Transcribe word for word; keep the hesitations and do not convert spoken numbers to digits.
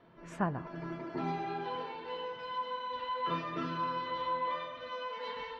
سلام.